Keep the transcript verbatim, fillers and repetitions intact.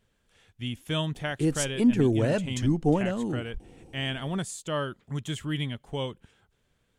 the film tax it's credit interweb and the entertainment tax credit. And I want to start with just reading a quote